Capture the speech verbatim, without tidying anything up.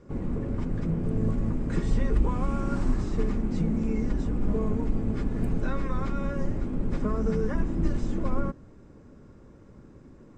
Father left this world.